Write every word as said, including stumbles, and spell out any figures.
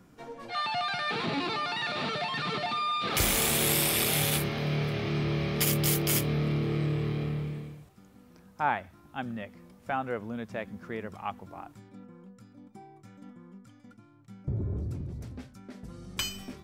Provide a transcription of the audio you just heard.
Hi, I'm Nick, founder of Lunatech and creator of Aquabot.